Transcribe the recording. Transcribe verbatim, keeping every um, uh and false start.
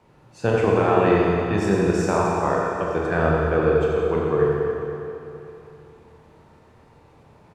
Central Valley is in the south part of the town and village of Woodbury.